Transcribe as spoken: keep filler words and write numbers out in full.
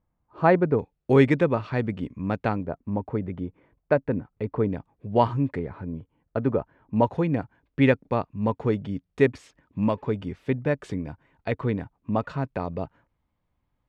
ꯍꯥꯏꯕꯗꯣ ꯑꯣꯏꯒꯗꯕ ꯍꯥꯏꯕꯒꯤ ꯃꯇꯥꯡꯗ ꯃꯈꯣꯏꯗꯒꯤ ꯇꯠꯇꯅ ꯑꯩꯈꯣꯏꯅ ꯋꯥꯍꯪ ꯀꯌꯥ ꯍꯪꯉꯤ ꯑꯗꯨꯒ ꯃꯈꯣꯏꯅ ꯄꯤꯔꯛꯄ ꯃꯈꯣꯏꯒꯤ ꯇꯤꯞꯁ ꯃꯈꯣꯏꯒꯤ ꯐꯤꯗꯕꯦꯛꯁꯤꯡꯅ ꯑꯩꯈꯣꯏꯅ ꯃꯈꯥ ꯇꯥꯕ